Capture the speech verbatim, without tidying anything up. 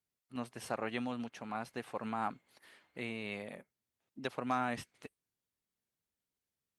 nos desarrollemos mucho más de forma, eh, de forma este,